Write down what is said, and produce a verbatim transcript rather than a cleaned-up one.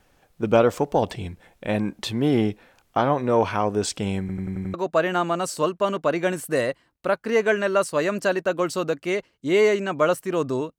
the better football team. And to me, I don't know how this game ಆಗೋ ಪರಿಣಾಮನ ಸ್ವಲ್ಪನೂ ಪರಿಗಣಿಸದೆ ಪ್ರಕ್ರಿಯೆಗಳನ್ನೆಲ್ಲ ಸ್ವಯಂಚಾಲಿತಗೊಳಿಸೋದಕ್ಕೆ A ಐನ ಬಳಸ್ತಿರೋದು